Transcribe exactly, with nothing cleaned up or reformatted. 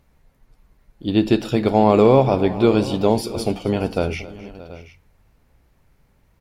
Il était très grand alors avec deux résidences à son premier étage.